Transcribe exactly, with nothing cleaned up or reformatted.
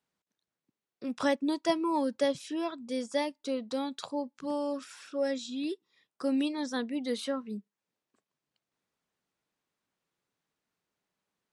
On prête notamment aux taffures des actes d'anthropophagie commis dans un but de survie.